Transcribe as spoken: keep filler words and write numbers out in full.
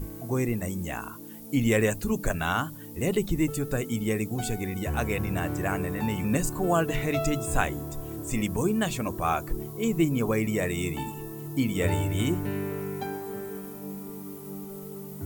mĩrongo ĩrĩ na inya. Iria rĩa Turkana rĩandĩkithĩtio ta iria rĩgucagĩrĩria agendi na njĩra nene nĩ UNESCO World Heritage Site. Siliboi National Park ĩ thĩinĩ wa iria rĩrĩ. Iria rĩrĩ